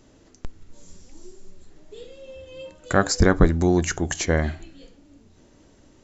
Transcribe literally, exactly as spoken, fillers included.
как стряпать булочку к чаю